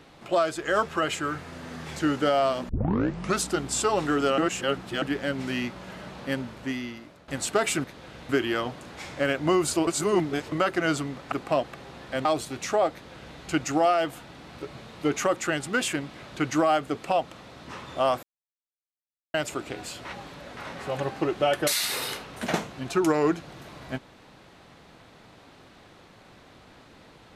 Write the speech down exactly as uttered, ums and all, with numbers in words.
Applies air pressure to the piston cylinder that I push in the in the inspection video, and it moves the zoom the mechanism of the pump and allows the truck to drive the, the truck transmission to drive the pump uh, transfer case. So I'm going to put it back up into road.